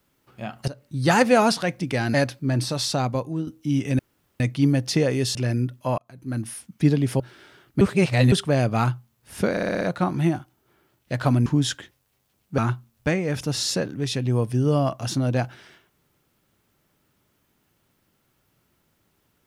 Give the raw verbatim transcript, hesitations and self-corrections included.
Ja. Altså, jeg vil også rigtig gerne, at man så zapper ud i energimateriesland, og at man vitterligt får... Men jeg kan ikke huske, hvad jeg var, før jeg kom her. Jeg kommer ikke huske, hvad jeg var bagefter selv, hvis jeg lever videre, og sådan noget der.